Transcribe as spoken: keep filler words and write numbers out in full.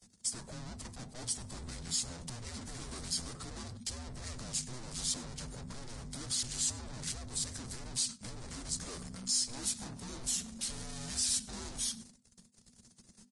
Destacou outra proposta também de solto em interiores da Câmara, que obriga os planos de saúde a cobrirem um terço de sobremedidas e critérios em mulheres grávidas. E os problemas que esses planos